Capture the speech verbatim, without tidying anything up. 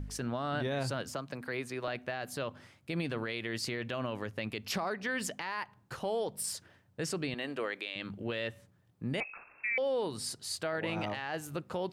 six and one, yeah. so, something crazy like that. So give me the Raiders here. Don't overthink it. Chargers at Colts. This will be an indoor game with Nick Foles starting wow. as the Colts